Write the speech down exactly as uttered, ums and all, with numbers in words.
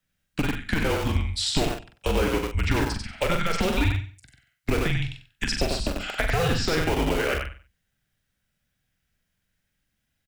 but it could help them stop a Labour majority. I don't think that's likely, but I think it's possible. And can I just say, by the way, I